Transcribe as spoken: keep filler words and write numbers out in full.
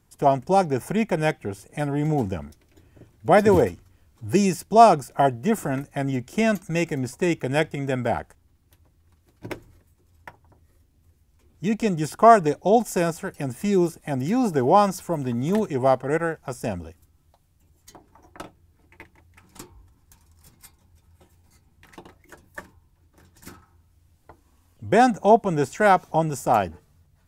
is to unplug the three connectors and remove them. By the way, these plugs are different and you can't make a mistake connecting them back. You can discard the old sensor and fuse and use the ones from the new evaporator assembly. Bend open the strap on the side.